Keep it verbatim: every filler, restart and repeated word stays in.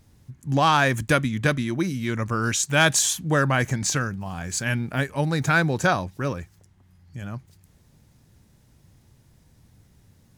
live W W E universe, that's where my concern lies. And I, only time will tell, really, you know?